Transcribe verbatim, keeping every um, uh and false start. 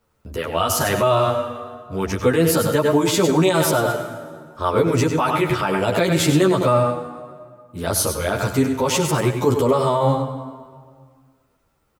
देवा सायबा, म्हजेकडेन सध्या पयशे उणे आसात. हांवें म्हजें पाकीट हाडलां काय दिशिल्लें म्हाका. ह्या सगळ्या खातीर कशें फारीक करतलों हांव?